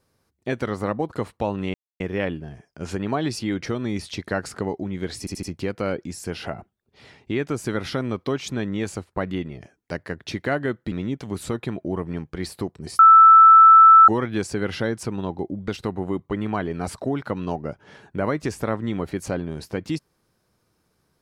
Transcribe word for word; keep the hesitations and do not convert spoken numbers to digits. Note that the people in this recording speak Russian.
Эта разработка вполне реальная. Занимались ей ученые из Чикагского университета из США. И это совершенно точно не совпадение, так как Чикаго знаменит высоким уровнем преступности. В городе совершается много убийств. Чтобы вы понимали, насколько много, давайте сравним официальную статистику